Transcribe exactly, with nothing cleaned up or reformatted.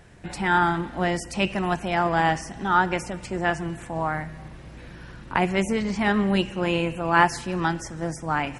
Town was taken with A L S in August of two thousand four. I visited him weekly the last few months of his life.